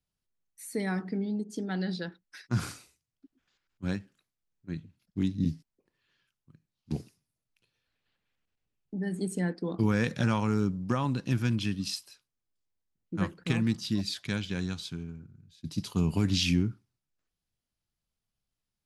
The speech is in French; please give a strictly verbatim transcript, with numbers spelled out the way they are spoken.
C'est un community manager. Ouais, oui, oui. Bon. Vas-y, c'est à toi. Ouais, alors le Brand Evangelist. Alors, quel D'accord. métier se cache derrière ce, ce titre religieux?